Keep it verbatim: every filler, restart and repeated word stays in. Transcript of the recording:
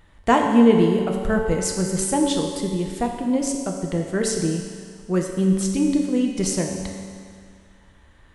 That unity of purpose was essential to the effectiveness of the diversity was instinctively discerned.